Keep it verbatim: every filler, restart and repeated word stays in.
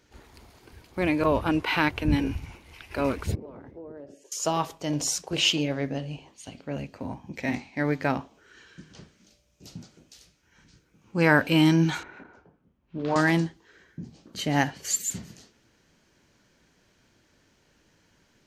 We're gonna go unpack and then go explore. The floor is soft and squishy, everybody. It's like really cool. Okay, here we go. We are in Warren Jeffs.